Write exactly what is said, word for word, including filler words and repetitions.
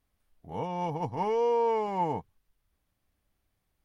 Whoa-ho-ho!